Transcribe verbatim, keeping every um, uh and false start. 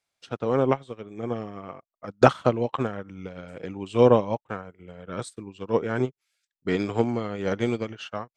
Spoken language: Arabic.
مش هاتوانى لحظة غير إن أنا أتدخّل وأقنع ال الوزارة أو أقنع ال رئاسة الوزراء يعني بإن هم يعلنوا ده للشعب.